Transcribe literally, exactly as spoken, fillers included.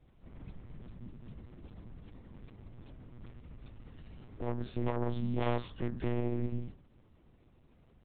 Obviously, that was yesterday.